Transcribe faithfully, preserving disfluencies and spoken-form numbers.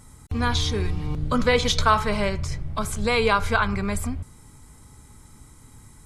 Na schön. Und welche Strafe hält Osleia für angemessen?